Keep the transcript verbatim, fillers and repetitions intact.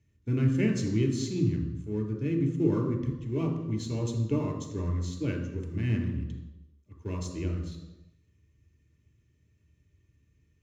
Then I fancy we have seen him, for the day before we picked you up we saw some dogs drawing a sledge with a man in it across the ice.